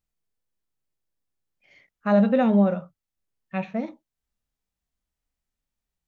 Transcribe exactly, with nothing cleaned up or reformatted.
على باب العمارة. عارفاه؟